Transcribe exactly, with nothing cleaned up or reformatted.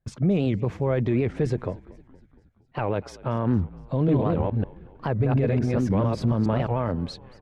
Ask me before I do your physical. Alex, um, only one. I've been getting some bumps on my arms.